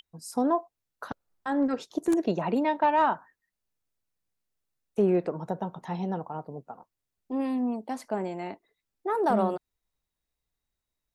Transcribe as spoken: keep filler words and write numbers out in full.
その感情を引き続きやりながらっていうとまたなんか大変なのかなと思ったの。うん、確かにね。なんだろうな、